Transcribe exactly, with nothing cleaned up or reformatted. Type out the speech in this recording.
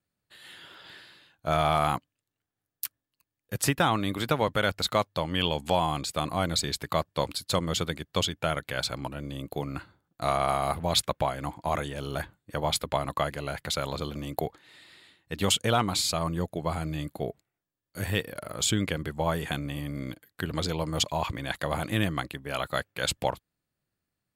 Ää, et sitä, on, niin kuin, sitä voi periaatteessa katsoa milloin vaan, sitä on aina siisti katsoa, mutta se on myös jotenkin tosi tärkeä semmoinen niin kuin, ää, vastapaino arjelle ja vastapaino kaikelle ehkä sellaiselle, niin kuin, että jos elämässä on joku vähän niin kuin he, synkempi vaihe, niin kyllä mä silloin myös ahmin ehkä vähän enemmänkin vielä kaikkea sporttia.